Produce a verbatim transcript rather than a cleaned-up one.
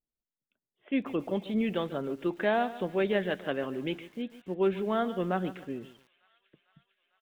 Sucre continue dans un autocar son voyage à travers le Mexique pour rejoindre Maricruz.